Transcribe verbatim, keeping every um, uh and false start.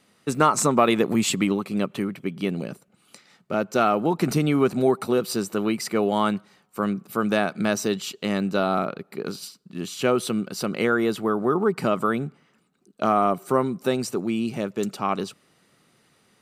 is not somebody that we should be looking up to to begin with. But uh, we'll continue with more clips as the weeks go on from from that message, and uh, just show some some areas where we're recovering uh, from things that we have been taught as